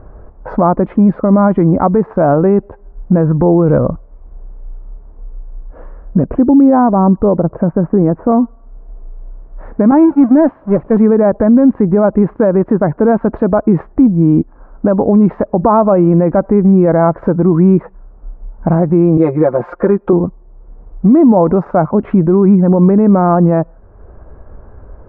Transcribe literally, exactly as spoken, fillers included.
sváteční shromáždění, aby se lid nezbouřil. Nepřipomíná vám to, bratře a sestry, něco? Nemají i dnes někteří lidé tendenci dělat jisté věci, za které se třeba i stydí, nebo u nich se obávají negativní reakce druhých, raději někde ve skrytu, mimo dosah očí druhých, nebo minimálně